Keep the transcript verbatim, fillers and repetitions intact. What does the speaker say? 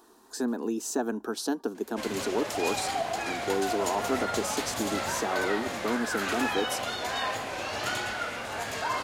Approximately seven percent of the company's workforce. Employees were offered up to sixty weeks salary, bonus, and benefits.